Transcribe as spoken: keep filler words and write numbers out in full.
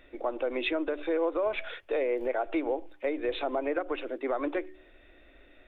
En cuanto a emisión de C O dos, eh, negativo, ¿eh? Y de esa manera, pues efectivamente